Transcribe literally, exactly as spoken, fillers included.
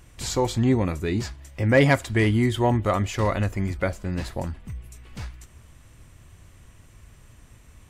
to source a new one of these. It may have to be a used one, but I'm sure anything is better than this one.